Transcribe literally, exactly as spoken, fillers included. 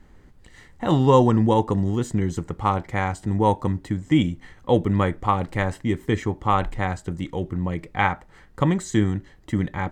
Hello and welcome, listeners of the podcast, and welcome to the Open Mic Podcast, the official podcast of the Open Mic app, coming soon to an app